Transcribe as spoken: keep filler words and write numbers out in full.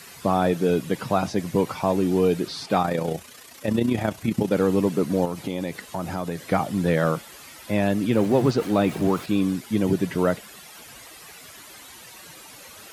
by the, the classic book Hollywood style. And then you have people that are a little bit more organic on how they've gotten there. And, you know, what was it like working, you know, with the direct